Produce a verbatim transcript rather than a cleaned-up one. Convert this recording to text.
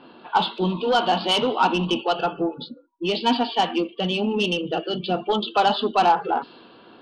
es puntua de zero a vint-i-quatre punts i és necessari obtenir un mínim de dotze punts per a superar-la.